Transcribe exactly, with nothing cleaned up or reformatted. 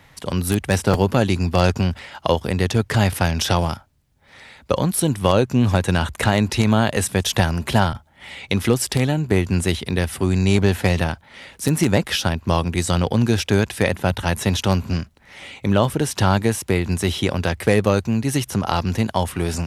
Und Südwesteuropa liegen Wolken, auch in der Türkei fallen Schauer. Bei uns sind Wolken heute Nacht kein Thema, es wird sternklar. In Flusstälern bilden sich in der Früh Nebelfelder. Sind sie weg, scheint morgen die Sonne ungestört für etwa dreizehn Stunden. Im Laufe des Tages bilden sich hier und da Quellwolken, die sich zum Abend hin auflösen.